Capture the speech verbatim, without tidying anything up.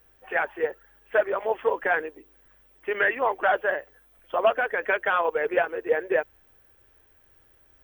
ti ase sabi amofro kan bi ti me you on kra say so baka kaka kan o ba bi a me de ende